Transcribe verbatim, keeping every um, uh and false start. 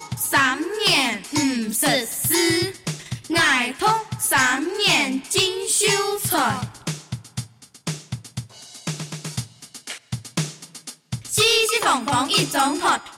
三年唔识字，挨通三年进秀才。四四同房一种学，